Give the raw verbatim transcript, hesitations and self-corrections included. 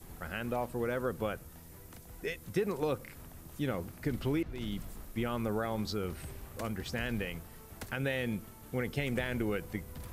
a handoff or whatever, but it didn't look, you know, completely beyond the realms of understanding. And then when it came down to it, the